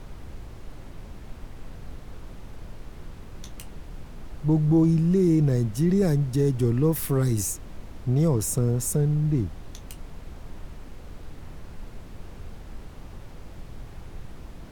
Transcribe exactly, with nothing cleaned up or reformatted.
Gbogbo ilẹ̀ Nàìjíríà ń jẹ jollof rice ní ọ̀sán Sunday.